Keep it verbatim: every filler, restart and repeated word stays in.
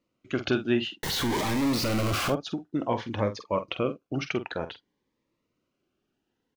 entwickelte sich zu einem seiner bevorzugten Aufenthaltsorte um Stuttgart.